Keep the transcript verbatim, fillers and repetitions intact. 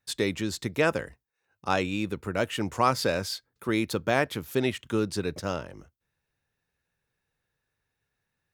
stages together, that is the production process creates a batch of finished goods at a time.